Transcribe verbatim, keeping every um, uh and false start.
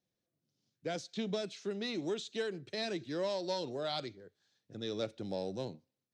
That's too much for me. We're scared and panicked. You're all alone. We're out of here. And they left him all alone.